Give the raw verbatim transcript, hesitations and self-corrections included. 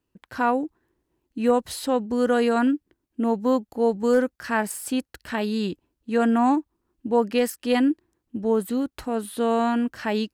खाव यबसबोरयन नबोगबोरखारचिथखायि यन बगेसगेन बजुथजनखायिख।